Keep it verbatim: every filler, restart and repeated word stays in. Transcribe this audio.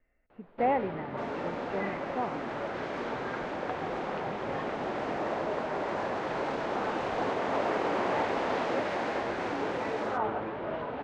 He barely managed to restrain his thoughts.